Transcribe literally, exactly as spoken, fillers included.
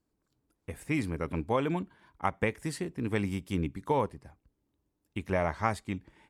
Ευθύς μετά τον πόλεμο απέκτησε την βελγική νηπικότητα. Η Κλάρα Χάσκιλ